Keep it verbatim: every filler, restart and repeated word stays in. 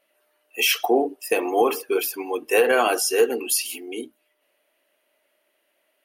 acku tamurt ur tmudd ara azal n usegmi